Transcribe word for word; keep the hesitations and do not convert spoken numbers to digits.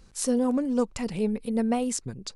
Sir Norman looked at him in amazement.